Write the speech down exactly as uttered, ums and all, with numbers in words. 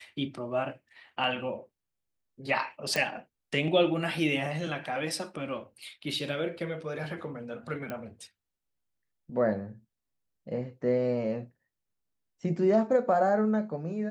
y probar algo ya. O sea, tengo algunas ideas en la cabeza, pero quisiera ver qué me podrías recomendar primeramente. Bueno, este, si tuvieras preparar una comida,